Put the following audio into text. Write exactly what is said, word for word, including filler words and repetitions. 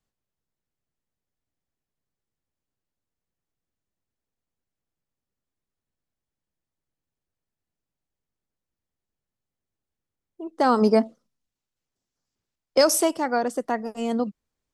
Então, amiga, eu sei que agora você está ganhando